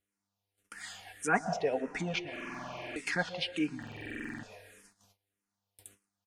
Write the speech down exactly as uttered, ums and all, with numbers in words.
Seitens der Europäischen Union wird kräftig gegen